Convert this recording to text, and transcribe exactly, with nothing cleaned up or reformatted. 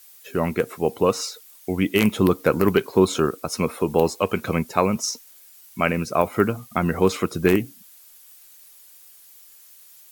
here on Get Football Plus, where we aim to look that little bit closer at some of football's up-and-coming talents. My name is Alfred. I'm your host for today.